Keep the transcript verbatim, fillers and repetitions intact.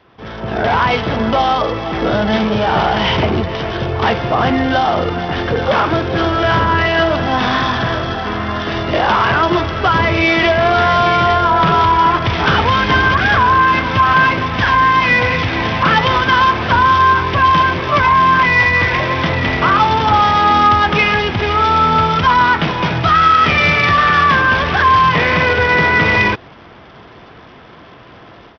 Rise above, burning your hate. I find love, cause I'm a survivor. Yeah, I'm a fighter. I wanna hide my face. I wanna fall from grace. I'll walk into the fire, baby.